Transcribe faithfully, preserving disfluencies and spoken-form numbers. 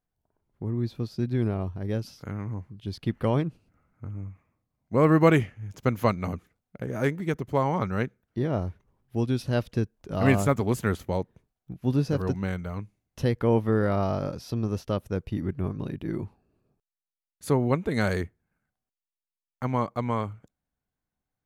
What are we supposed to do now? I guess I don't know. Just keep going. Uh, well, everybody, it's been fun. No, I, I think we get to plow on, right? Yeah, we'll just have to. Uh, I mean, it's not the listener's fault. We'll just have to man down. take over uh, some of the stuff that Pete would normally do. So one thing I, I'm a I'm a